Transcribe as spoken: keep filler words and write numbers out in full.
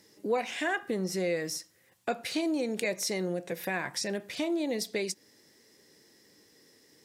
what happens is opinion gets in with the facts, and opinion is based